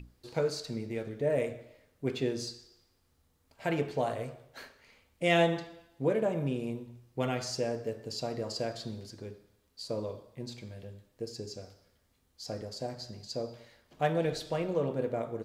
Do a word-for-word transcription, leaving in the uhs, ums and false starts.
Posed to me the other day, which is, how do you play? And what did I mean when I said that the Seidel Saxony was a good solo instrument, and this is a Seidel Saxony? So I'm going to explain a little bit about what